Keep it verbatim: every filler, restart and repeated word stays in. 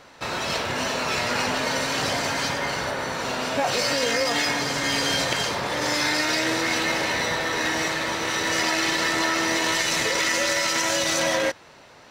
Cut the two real